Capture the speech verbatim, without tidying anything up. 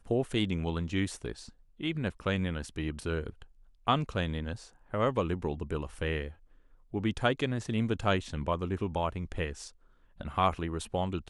Poor feeding will induce this, even if cleanliness be observed. Uncleanliness, however liberal the bill of fare, will be taken as an invitation by the little biting pests and heartily responded to.